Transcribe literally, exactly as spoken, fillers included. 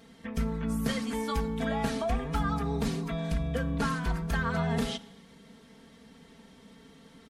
Saisissons tous les moments de partage.